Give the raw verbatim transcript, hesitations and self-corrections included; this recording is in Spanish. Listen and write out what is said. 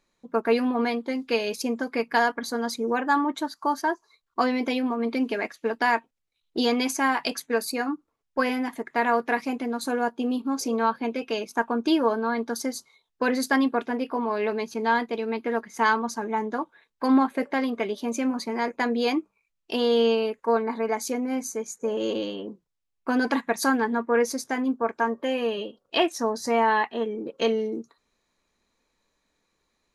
porque hay un momento en que siento que cada persona, si guarda muchas cosas, obviamente hay un momento en que va a explotar. Y en esa explosión pueden afectar a otra gente, no solo a ti mismo, sino a gente que está contigo, ¿no? Entonces, por eso es tan importante, y como lo mencionaba anteriormente, lo que estábamos hablando, cómo afecta la inteligencia emocional también eh, con las relaciones este, con otras personas, ¿no? Por eso es tan importante eso, o sea, el, el